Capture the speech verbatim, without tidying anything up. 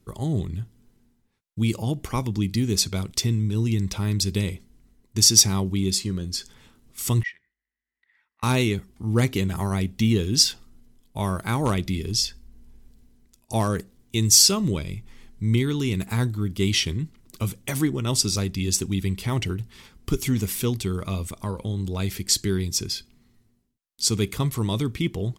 your own, we all probably do this about ten million times a day. This is how we as humans function. I reckon our ideas, are our ideas, are in some way merely an aggregation of everyone else's ideas that we've encountered, put through the filter of our own life experiences. So they come from other people